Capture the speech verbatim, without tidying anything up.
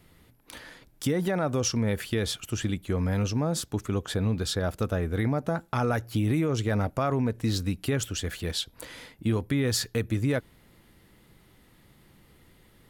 Και για να δώσουμε ευχές στους ηλικιωμένους μας που φιλοξενούνται σε αυτά τα ιδρύματα, αλλά κυρίως για να πάρουμε τις δικές τους ευχές, οι οποίες επειδή